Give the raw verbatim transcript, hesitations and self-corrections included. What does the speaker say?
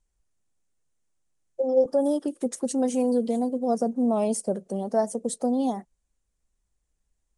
तो ये तो नहीं है कि कुछ कुछ मशीन्स होती है ना कि बहुत ज्यादा नॉइस करती हैं, तो ऐसा कुछ तो नहीं है।